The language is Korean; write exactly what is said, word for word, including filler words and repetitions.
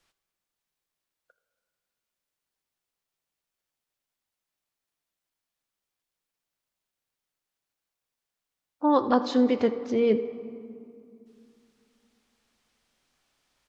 어, 나 준비됐지.